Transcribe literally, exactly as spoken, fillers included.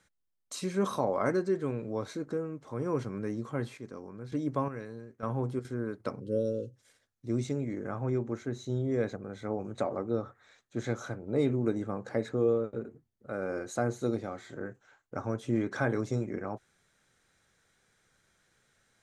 其实好玩的这种，我是跟朋友什么的一块儿去的，我们是一帮人，然后就是等着流星雨，然后又不是新月什么的时候，我们找了个就是很内陆的地方，开车呃三四个小时，然后去看流星雨，然后